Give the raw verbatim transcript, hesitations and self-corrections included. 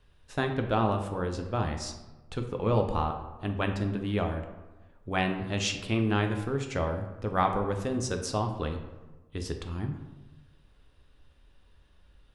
thanked Abdallah for his advice, took the oil pot, and went into the yard. When, as she came nigh the first jar, the robber within said softly, "Is it time?"